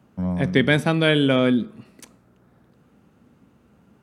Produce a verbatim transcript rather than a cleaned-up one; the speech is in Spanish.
No. Estoy pensando en lo...